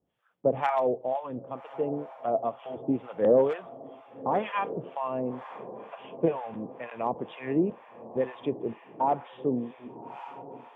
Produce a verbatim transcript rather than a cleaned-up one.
but how all-encompassing a, a full season of Arrow is, I have to find a film and an opportunity that is just an absolute